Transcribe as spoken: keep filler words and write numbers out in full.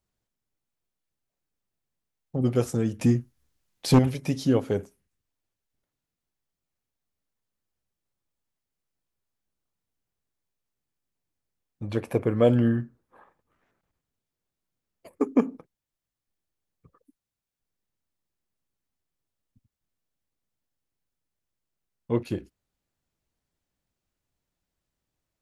De personnalité. Tu sais même plus t'es qui en fait. Déjà qui t'appelle Manu. Ok.